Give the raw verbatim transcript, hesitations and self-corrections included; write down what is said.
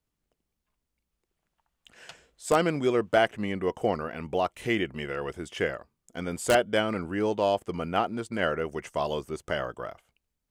Simon Wheeler backed me into a corner and blockaded me there with his chair, and then sat down and reeled off the monotonous narrative which follows this paragraph.